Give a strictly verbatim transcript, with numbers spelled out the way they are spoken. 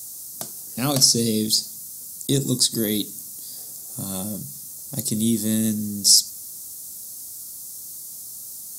Now it's saved. It looks great. Uh, I can even